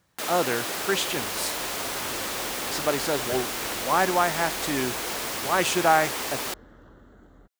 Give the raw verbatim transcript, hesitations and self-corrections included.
other Christians. Somebody says, well, why do I have to, why should I